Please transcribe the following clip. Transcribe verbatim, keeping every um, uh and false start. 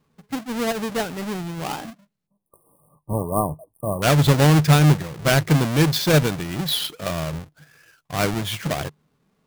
people who already don't know who you are. Oh, wow. Uh, that was a long time ago. Back in the mid seventies, um, I was driving.